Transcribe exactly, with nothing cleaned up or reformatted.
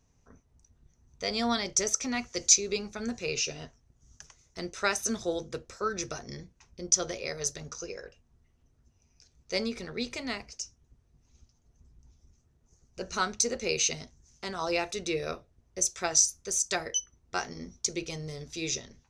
Then you'll want to disconnect the tubing from the patient and press and hold the purge button until the air has been cleared. Then you can reconnect the pump to the patient, and all you have to do is press the start button to begin the infusion.